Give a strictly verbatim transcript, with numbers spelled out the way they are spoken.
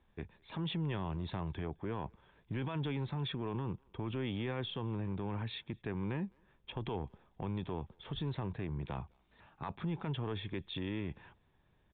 삼십 년 이상 되었고요. 일반적인 상식으로는 도저히 이해할 수 없는 행동을 하시기 때문에 저도 언니도 소진 상태입니다. 아프니까 저러시겠지.